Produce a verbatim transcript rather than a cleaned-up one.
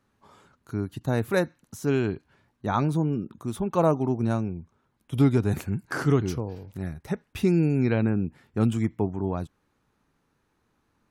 그 기타의 프렛을 양손 그 손가락으로 그냥 두들겨대는 그렇죠. 그, 네, 태핑이라는 연주 기법으로 아주